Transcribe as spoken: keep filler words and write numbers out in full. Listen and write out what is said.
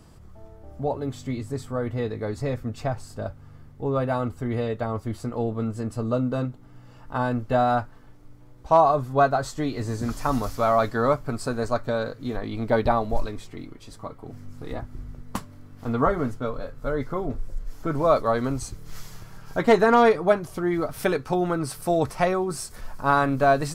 Watling Street is this road here that goes here from Chester all the way down through here, down through St Albans into London. And uh, part of where that street is is in Tamworth, where I grew up, and so there's like a, you know, you can go down Watling Street, which is quite cool. So yeah, and the Romans built it. Very cool. Good work, Romans. Okay, then I went through Philip Pullman's Four Tales, and uh, this